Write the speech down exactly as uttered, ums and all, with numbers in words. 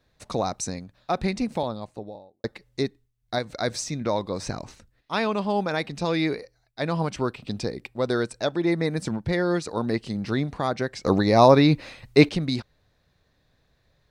collapsing, a painting falling off the wall. Like it, I've I've seen it all go south. I own a home, and I can tell you, I know how much work it can take. Whether it's everyday maintenance and repairs or making dream projects a reality, it can be